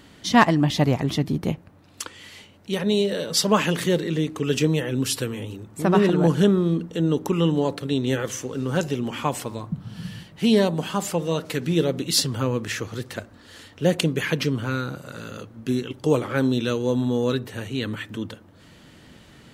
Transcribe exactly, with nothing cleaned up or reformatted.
إنشاء المشاريع الجديدة؟ يعني صباح الخير إليك ولجميع المستمعين. من المهم أنه كل المواطنين يعرفوا أنه هذه المحافظة هي محافظة كبيرة باسمها وبشهرتها، لكن بحجمها بالقوى العاملة ومواردها هي محدودة.